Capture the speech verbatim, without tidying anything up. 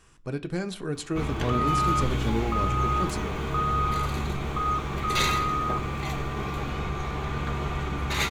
but it depends for its truth upon an instance of a general logical principle.